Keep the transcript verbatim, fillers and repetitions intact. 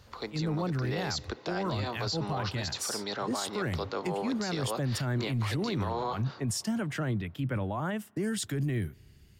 необходимых для испытания возможность формирования плодового тела, необходимого. Instead of trying to keep it alive, there's good news.